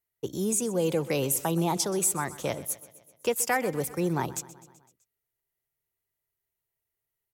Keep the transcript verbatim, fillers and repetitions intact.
the easy way to raise financially smart kids. Get started with Greenlight.